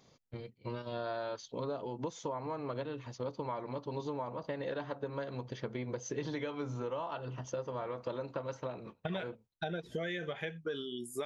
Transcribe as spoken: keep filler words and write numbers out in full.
ما اسمه ده. بص، هو عموما مجال الحاسبات ومعلومات ونظم معلومات يعني إلى حد ما متشابهين، بس إيه اللي جاب الزراعة للحاسبات ومعلومات؟ ولا أنت مثلا انا حابب؟ انا شويه بحب